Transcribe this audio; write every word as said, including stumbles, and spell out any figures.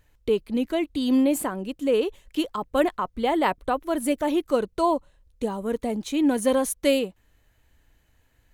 Technical टीमने सांगितले की आपण आपल्या लॅपटॉपवर जे काही करतो त्यावर त्यांची नजर असते.